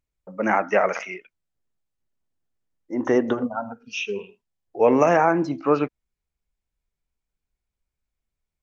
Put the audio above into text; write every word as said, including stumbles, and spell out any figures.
ربنا يعديه على خير. انت ايه الدنيا عندك في الشغل؟ والله عندي بروجكت.